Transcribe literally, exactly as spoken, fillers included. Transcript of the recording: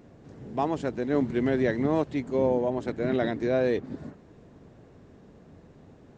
Vamos a tener un primer diagnóstico, vamos a tener la cantidad de